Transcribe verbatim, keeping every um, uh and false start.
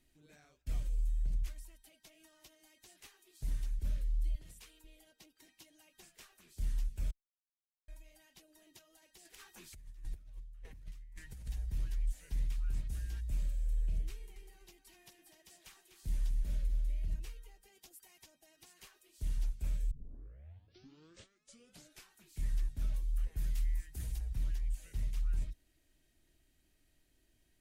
Loud. First I take they order like a coffee shop. Then I steam it up and cook it like a coffee shop. Serve it out the window like a coffee shop. And it ain't no returns at the coffee shop. Then I make that paper stack up at my coffee shop. To the coffee shop.